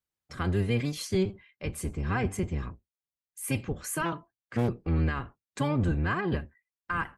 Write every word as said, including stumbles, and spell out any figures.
en train de vérifier, et cetera, et cetera. C'est pour ça qu'on a tant de mal à